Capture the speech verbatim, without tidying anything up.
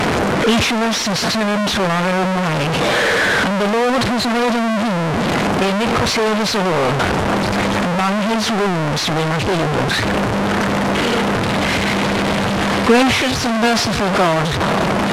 Each of us has turned to our own way, and the Lord has laid on him the iniquity of us all, and by his wounds we are healed. Gracious and merciful God,